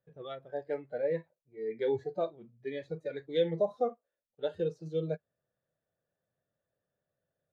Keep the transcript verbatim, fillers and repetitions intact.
انت بقى تخيل كده انت رايح جو شتاء والدنيا شتي عليك وجاي متاخر، في الاخر الاستاذ يقول لك